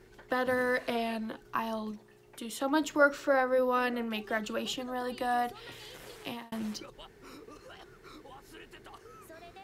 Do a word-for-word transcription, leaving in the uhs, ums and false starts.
better, and I'll do so much work for everyone and make graduation really good. And